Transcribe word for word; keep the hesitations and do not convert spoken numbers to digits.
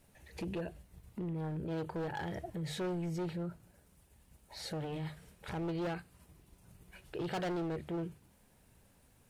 Tiga na ni kuya so easy ho. Sorry ya. Familia. Ikada ni mertu.